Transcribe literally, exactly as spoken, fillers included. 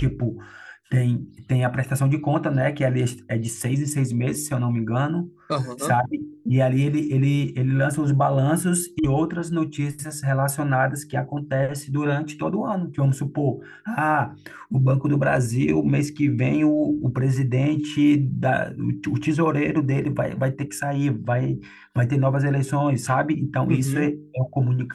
Tipo, tem, tem a prestação de conta, né? Que ali é de seis em seis meses, se eu não me engano, Aham. sabe? E ali ele, ele, ele lança os balanços e outras notícias relacionadas que acontecem durante todo o ano. Que vamos supor, ah, o Banco do Brasil, mês que vem, o, o presidente, da, o, o tesoureiro dele vai, vai ter que sair, vai, vai ter novas eleições, sabe? Então, isso é, Uhum. é o comunicado